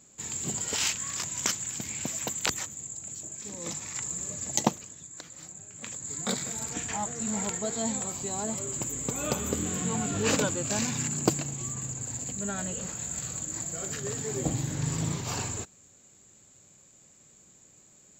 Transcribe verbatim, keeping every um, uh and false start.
आपकी मोहब्बत है और प्यार है जो मजबूर कर देता है ना बनाने को।